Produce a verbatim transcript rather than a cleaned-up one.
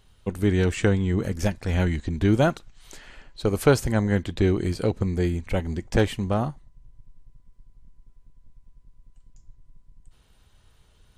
video showing you exactly how you can do that. So the first thing I'm going to do is open the Dragon dictation bar.